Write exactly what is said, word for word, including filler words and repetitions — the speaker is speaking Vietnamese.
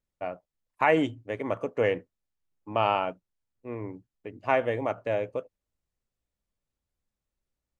à, hay về cái mặt cốt truyện mà ừ, hay về cái mặt uh, cốt